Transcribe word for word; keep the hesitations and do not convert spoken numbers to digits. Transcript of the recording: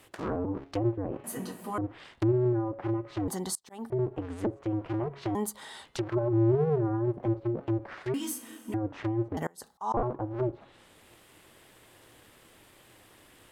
through dendrites and to form neural connections and to strengthen existing connections, to grow neurons and to increase neurotransmitters, all of which